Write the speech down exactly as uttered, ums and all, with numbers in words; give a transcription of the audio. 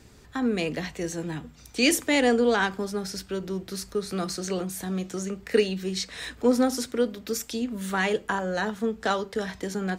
a Mega Artesanal, te esperando lá com os nossos produtos, com os nossos lançamentos incríveis, com os nossos produtos que vai alavancar o teu artesanato